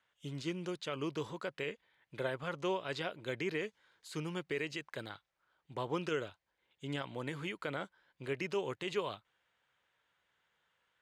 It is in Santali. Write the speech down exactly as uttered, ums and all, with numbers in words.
ᱤᱧᱡᱤᱱ ᱫᱚ ᱪᱟᱹᱞᱩ ᱫᱚᱦᱚ ᱠᱟᱛᱮ ᱰᱨᱟᱭᱵᱷᱟᱨ ᱫᱚ ᱟᱡᱟᱜ ᱜᱟᱹᱰᱤᱨᱮ ᱥᱩᱱᱩᱢᱮ ᱯᱮᱨᱮᱡᱮᱫ ᱠᱟᱱᱟ ᱾ ᱵᱟᱵᱚᱱ ᱫᱟᱹᱲᱟ, ᱤᱧᱟᱹᱜ ᱢᱚᱱᱮ ᱦᱩᱭᱩᱜ ᱠᱟᱱᱟ ᱜᱟᱹᱰᱤ ᱫᱚ ᱚᱴᱮᱡᱚᱜᱼᱟ ᱾